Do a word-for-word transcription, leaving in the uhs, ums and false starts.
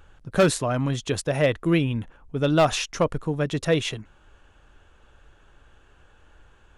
The coastline was just ahead, green, with a lush tropical vegetation.